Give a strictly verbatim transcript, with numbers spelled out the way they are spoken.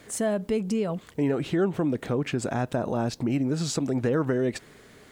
It's a big deal. And, you know, hearing from the coaches at that last meeting, this is something they're very excited